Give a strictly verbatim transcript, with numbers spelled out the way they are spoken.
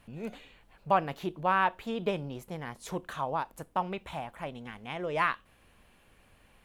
บอลนะคิดว่าพี่เดนนิสเนี่ยนะชุดเขาอะจะต้องไม่แพ้ใครในงานแน่เลยอะ